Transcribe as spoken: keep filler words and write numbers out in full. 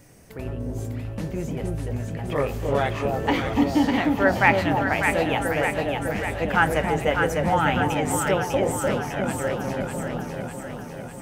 ratings enthusiasts in this country. For, for, actual, for a fraction of the price. So yes, the, yes, the concept is that this wine is still sold under